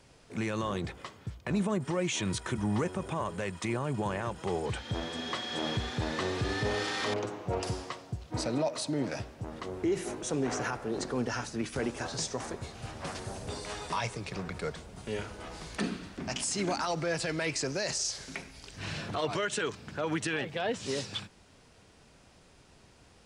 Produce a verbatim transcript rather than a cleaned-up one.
aligned. Any vibrations could rip apart their D I Y outboard. It's a lot smoother. If something's to happen, it's going to have to be fairly catastrophic. I think it'll be good. Yeah. Let's see what Alberto makes of this. Alberto, how are we doing? Hey, guys. Yeah.